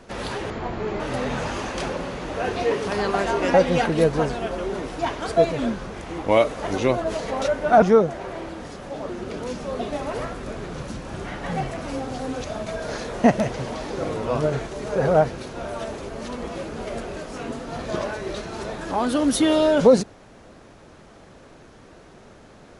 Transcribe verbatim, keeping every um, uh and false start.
Ouais, bonjour. Ah, bonjour. Ça va. Bonjour, monsieur. Bonjour.